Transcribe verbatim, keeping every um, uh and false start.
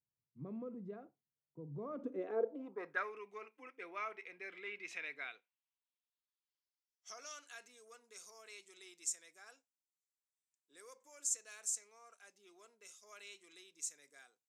Mamadou Dia ko goto e ardiɓe dawrugol ɓurɓe wawde e nder leydi Sénégal. Holon adi wonde hoorejo leydi Sénégal? Léopold Sédar Senghor adi wonde hoorejo leydi Sénégal.